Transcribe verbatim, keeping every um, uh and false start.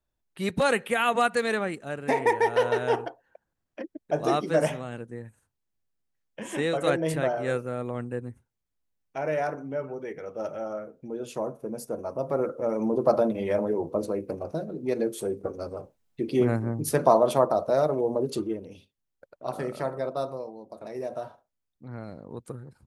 Keeper, क्या बात है मेरे भाई, अरे यार अच्छा कीपर वापस है। मार दिया। सेव तो पकड़ नहीं अच्छा पाया किया बस। था लॉन्डे ने। अरे यार मैं वो देख रहा था, अ, मुझे शॉट फिनिश करना था, पर अ, मुझे पता नहीं है यार, मुझे ऊपर स्वाइप करना था या लेफ्ट स्वाइप करना था, क्योंकि हाँ हाँ इससे पावर शॉट आता है और वो मुझे चाहिए नहीं। और फेक शॉट करता तो वो पकड़ा ही जाता। हाँ वो तो है।